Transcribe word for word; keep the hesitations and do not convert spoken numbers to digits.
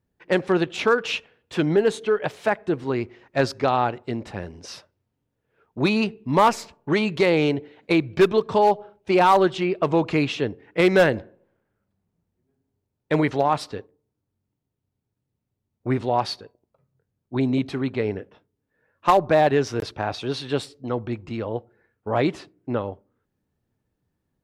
and for the church to minister effectively as God intends. We must regain a biblical theology of vocation. Amen. And we've lost it. We've lost it. We need to regain it. How bad is this, Pastor? This is just no big deal, right? No.